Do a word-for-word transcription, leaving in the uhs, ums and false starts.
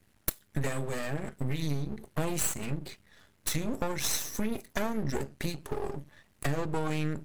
there were really, I think, two or three hundred people elbowing